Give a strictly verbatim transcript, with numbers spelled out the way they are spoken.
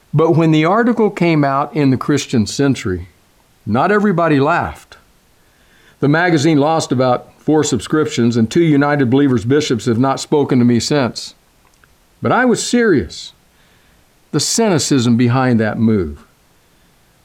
But when the article came out in the Christian Century, not everybody laughed. The magazine lost about four subscriptions, and two United Believers bishops have not spoken to me since. But I was serious. The cynicism behind that move.